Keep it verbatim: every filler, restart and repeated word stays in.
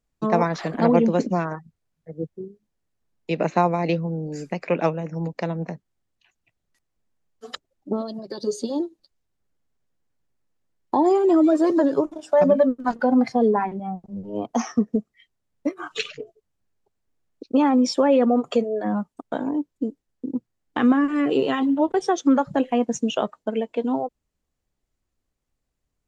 طبعا اه. عشان انا حاولي برضو انتي. بسمع مدرسين بيبقى صعب عليهم يذاكروا لاولادهم والكلام ده. اه المدرسين. اه يعني هما زي ما بيقولوا شوية باب النجار مخلع يعني. يعني شوية ممكن آه، ما يعني هو بس عشان ضغط الحياة بس مش أكتر، لكن هو